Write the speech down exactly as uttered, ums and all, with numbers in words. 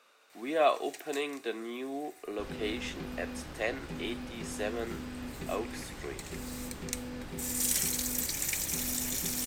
We are opening the new location at ten eighty-seven Oak Street.